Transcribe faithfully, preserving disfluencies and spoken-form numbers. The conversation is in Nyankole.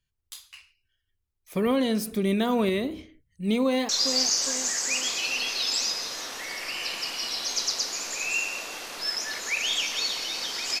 Florence Turinawe niwe